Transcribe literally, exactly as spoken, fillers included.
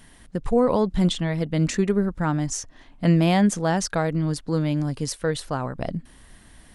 The poor old pensioner had been true to her promise, and Man's last garden was blooming like his first flower bed.